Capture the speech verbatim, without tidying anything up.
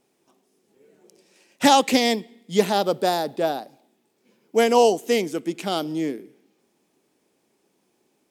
How can you have a bad day when all things have become new?